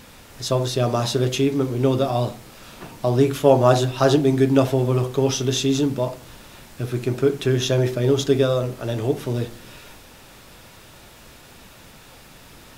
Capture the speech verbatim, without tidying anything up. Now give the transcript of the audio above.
it's obviously a massive achievement. We know that our, our league form has, hasn't been good enough over the course of the season, but if we can put two semi-finals together and, and then hopefully